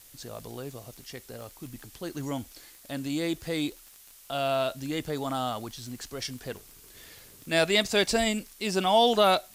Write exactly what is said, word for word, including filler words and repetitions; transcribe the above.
Let's see, I believe I'll have to check that. I could be completely wrong. And the E P, uh, the E P one R, which is an expression pedal. Now the M thirteen is an older